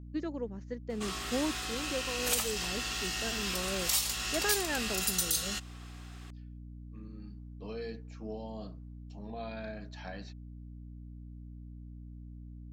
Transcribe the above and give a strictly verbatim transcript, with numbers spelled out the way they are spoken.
장기적으로 봤을 때는 더 좋은 결과를 날 수도 있다는 걸 깨달아야 한다고 생각해요. 음, 너의 조언 정말 잘